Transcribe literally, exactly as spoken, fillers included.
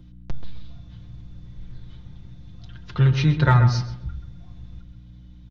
Включи транс.